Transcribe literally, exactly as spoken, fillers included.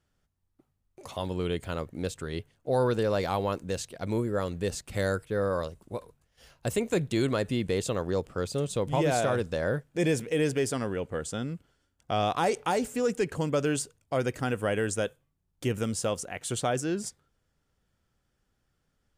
convoluted kind of mystery, or were they like, I want this a movie around this character, or like what? I think the dude might be based on a real person, so it probably yeah, started there. It is. It is based on a real person. Uh, I I feel like the Coen brothers are the kind of writers that give themselves exercises.